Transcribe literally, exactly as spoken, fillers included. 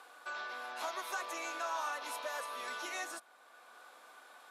I'm reflecting on these past few years.